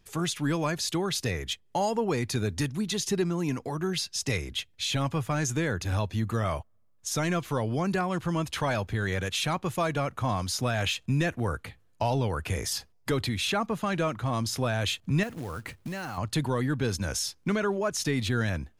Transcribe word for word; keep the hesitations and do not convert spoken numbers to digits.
first real-life store stage, all the way to the did we just hit a million orders stage. Shopify's there to help you grow. Sign up for a one dollar per month trial period at shopify.com slash network, all lowercase. Go to shopify.com slash network now to grow your business, no matter what stage you're in.